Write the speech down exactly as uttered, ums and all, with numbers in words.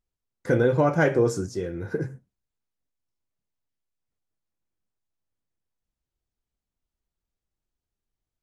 可能花太多时间了。